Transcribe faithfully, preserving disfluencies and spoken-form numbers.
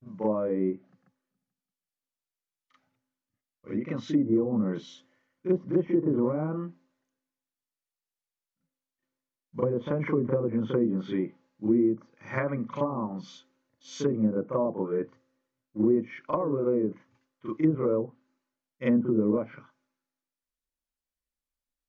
by, well, you can see the owners. This, this shit is ran by the Central Intelligence Agency, with having clowns sitting at the top of it, which are related to Israel and to the Russia.